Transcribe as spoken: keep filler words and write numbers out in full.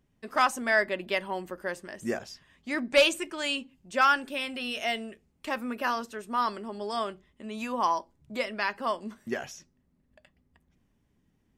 across America to get home for Christmas. Yes. You're basically John Candy and Kevin McAllister's mom in Home Alone in the U-Haul getting back home. Yes.